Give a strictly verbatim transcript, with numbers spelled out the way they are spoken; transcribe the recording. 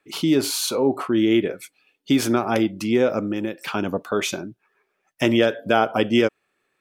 he is so creative. He's an idea a minute kind of a person. And yet that idea